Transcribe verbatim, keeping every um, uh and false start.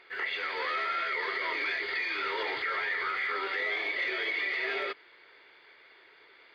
So, uh, we're going back to the little driver for the day, two eighty-two.